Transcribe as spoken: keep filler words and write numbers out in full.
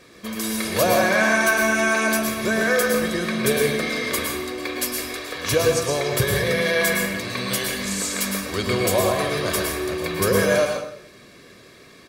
Let there be a day just for picnics with a wine and a bread.